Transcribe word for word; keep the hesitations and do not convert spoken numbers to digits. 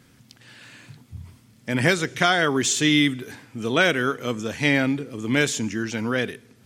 And Hezekiah received the letter of the hand of the messengers and read it.